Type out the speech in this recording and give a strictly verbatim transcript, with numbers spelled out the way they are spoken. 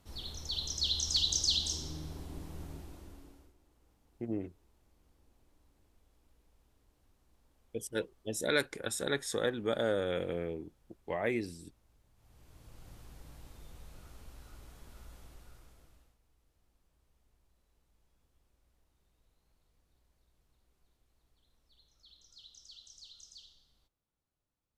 مم. بس أسألك أسألك سؤال بقى، وعايز.